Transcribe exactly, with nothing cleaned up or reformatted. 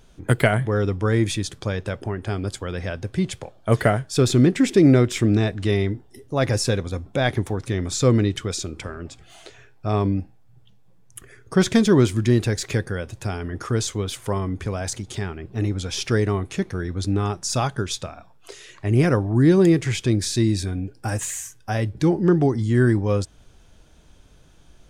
Okay. Where the Braves used to play at that point in time. That's where they had the Peach Bowl. Okay. So some interesting notes from that game. Like I said, it was a back and forth game with so many twists and turns. Um, Chris Kinzer was Virginia Tech's kicker at the time, and Chris was from Pulaski County, and he was a straight-on kicker. He was not soccer style. And he had a really interesting season. I th- I don't remember what year he was.